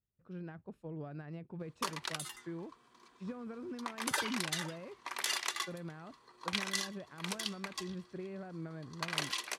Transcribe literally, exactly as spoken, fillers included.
akože na kofolu a na nejakú večeru chlapciu. Čiže on zrazu nemal ani peniaze, ktoré mal. To znamená, že a moja mama tým, že striehla, máme, máme